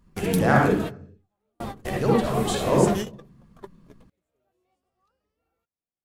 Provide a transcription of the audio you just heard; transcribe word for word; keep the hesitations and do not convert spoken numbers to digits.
He doubted. And he'll tell you so.